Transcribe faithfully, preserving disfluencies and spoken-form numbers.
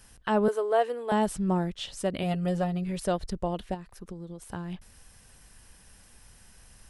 "I was eleven last March," said Anne, resigning herself to bald facts with a little sigh.